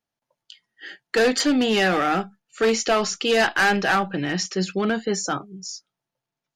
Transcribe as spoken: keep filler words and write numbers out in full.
Gota Miura, freestyle skier and alpinist, is one of his sons.